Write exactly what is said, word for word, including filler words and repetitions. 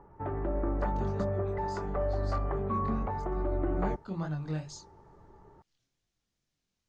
Totes les publicacions són publicades tant en web com en anglès.